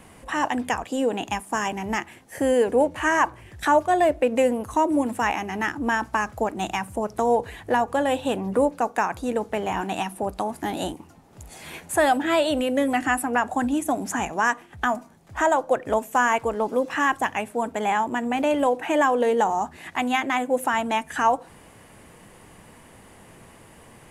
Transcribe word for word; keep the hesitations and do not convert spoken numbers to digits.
ภาพอันเก่าที่อยู่ในแอปไฟล์นั้นน่ะคือรูปภาพเขาก็เลยไปดึงข้อมูลไฟล์อันนั้นนะมาปรากฏในแอปโฟโต้เราก็เลยเห็นรูปเก่าๆที่ลบไปแล้วในแอปโฟโต้นั่นเองเสริมให้อีกนิดนึงนะคะสำหรับคนที่สงสัยว่าเอาถ้าเรากดลบไฟล์กดลบรูปภาพจาก iPhone ไปแล้วมันไม่ได้ลบให้เราเลยเหรออันนี้ Night to Find Mac เขา